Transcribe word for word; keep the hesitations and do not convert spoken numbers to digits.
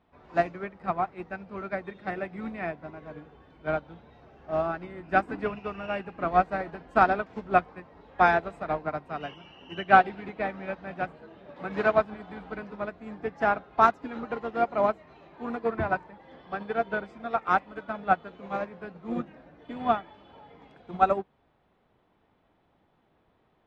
Light weight खावा, येताना थोडं काहीतरी खायला घेऊन या येताना घरी घरातून, आणि जास्त जेवण करू नका. इथं प्रवास आहे, इथं चालायला खूप लागते, पायाचा सराव करा चालायला. इथं गाडी बिडी काय मिळत नाही जास्त. मंदिरापासून इथपर्यंत तुम्हाला तीन ते चार पाच किलोमीटरचा प्रवास पूर्ण करून यावं लागते. मंदिरात दर्शनाला आतमध्ये थांबला तर तुम्हाला तिथं दूध किंवा तुम्हाला